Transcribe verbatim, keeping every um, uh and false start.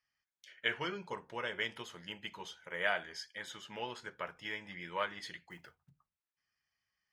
El juego incorpora eventos olímpicos reales en sus modos de partida individual y circuito.